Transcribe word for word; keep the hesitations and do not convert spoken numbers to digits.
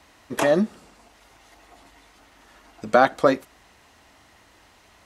pin, the back plate